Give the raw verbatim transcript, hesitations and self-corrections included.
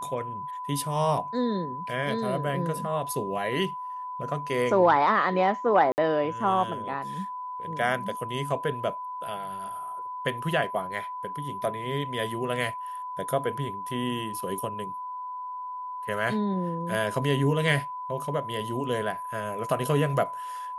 คนที่ชอบอืมเอออืมทาราแบงอืมก์ก็ชอบสวยแล้วก็เก่งสวยอ่ะอันเนี้ยสวยเลยเชอบเหมือนออกันเหมือนกัอืมนแต่คนนี้เขาเป็นแบบอ่าเป็นผู้ใหญ่กว่าไงเป็นผู้หญิงตอนนี้มีอายุแล้วไงแต่ก็เป็นผู้หญิงที่สวยคนหนึ่ง โอเคไหมอืเออเขามมีอายุแล้วไงเขาเขาแบบมีอายุเลยแหละอ่าแล้วตอนนี้เขายังแบบ